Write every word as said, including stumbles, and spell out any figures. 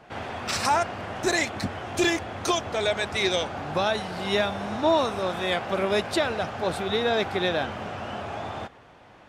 Hat-trick, tricota le ha metido. Vaya modo de aprovechar las posibilidades que le dan.